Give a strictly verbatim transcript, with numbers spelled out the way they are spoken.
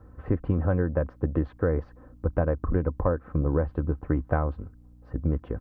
Fifteen hundred, that's the disgrace, but that I put it apart from the rest of the three thousand, said Mitya.